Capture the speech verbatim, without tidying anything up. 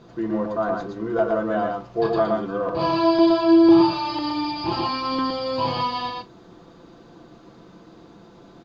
three more times. So we move that run down four times in a row.